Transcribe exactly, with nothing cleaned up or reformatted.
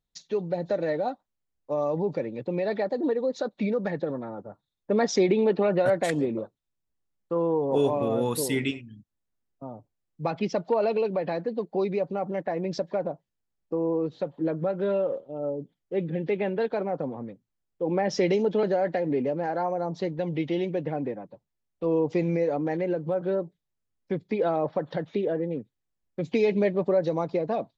जो बेहतर रहेगा अ, वो करेंगे। तो मेरा क्या था कि मेरे को सब तीनों बेहतर बनाना था, तो मैं शेडिंग में थोड़ा ज्यादा टाइम ले अच्छा। लिया। तो अ, ओहो, तो सीडिंग में। हाँ, बाकी सबको अलग अलग बैठाए थे, तो कोई भी अपना अपना टाइमिंग सबका था। तो सब लगभग अ, एक घंटे के अंदर करना था हमें। तो मैं शेडिंग में थोड़ा ज्यादा टाइम ले लिया, मैं आराम आराम से एकदम डिटेलिंग पे ध्यान दे रहा था। तो फिर मेरा मैंने लगभग फिफ्टी थर्टी, अरे नहीं, फिफ्टी एट मिनट में पूरा जमा किया था।